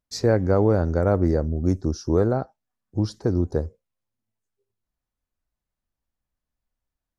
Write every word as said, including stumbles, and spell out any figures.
Haizeak gauean garabia mugitu zuela uste dute.